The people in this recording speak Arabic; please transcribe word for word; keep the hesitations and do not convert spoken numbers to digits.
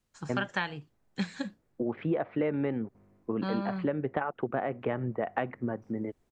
كان فاتفرجت عليه. وفي افلام منه، اه. والافلام بتاعته بقى جامده اجمد من